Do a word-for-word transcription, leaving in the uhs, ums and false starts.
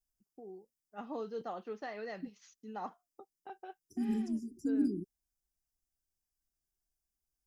吐，然后就导致我现在有点被洗脑。对。